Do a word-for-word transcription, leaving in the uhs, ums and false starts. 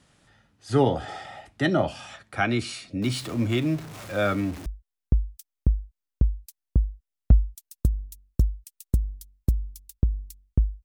So, dennoch kann ich nicht umhin, ähm,